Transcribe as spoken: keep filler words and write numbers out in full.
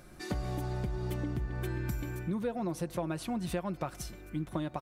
Nous verrons dans cette formation différentes parties. Une première partie